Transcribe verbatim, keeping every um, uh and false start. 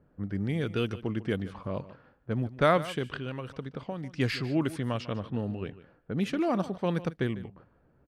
המדיני, הדרג הפוליטי הנבחר, ומוטב שבחירי מערכת הביטחון יתיישרו לפי מה שאנחנו אומרים. ומי שלא, אנחנו כבר נטפל בו.